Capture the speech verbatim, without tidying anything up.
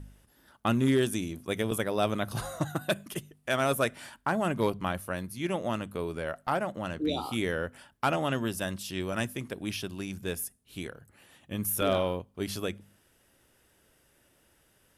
on New Year's Eve. Like, it was like eleven o'clock. And I was like, I want to go with my friends. You don't want to go there. I don't want to be yeah. here. I don't want to resent you. And I think that we should leave this here. And so yeah. we should like